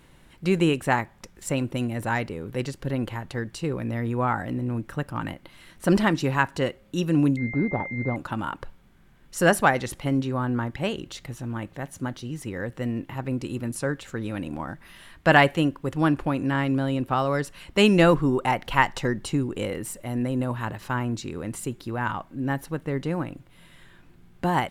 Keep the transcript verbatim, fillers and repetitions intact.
do the exact same thing as I do. They just put in cat turd too, and there you are. And then we click on it. Sometimes you have to, even when you do that, you don't come up. So that's why I just pinned you on my page, because I'm like, that's much easier than having to even search for you anymore. But I think with one point nine million followers, they know who at cat turd two is, and they know how to find you and seek you out. And that's what they're doing. But